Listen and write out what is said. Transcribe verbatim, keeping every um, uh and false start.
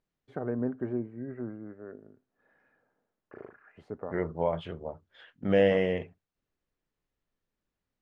Sur les mails que j'ai vus, je, je, je sais Je pas. vois, je vois. Mais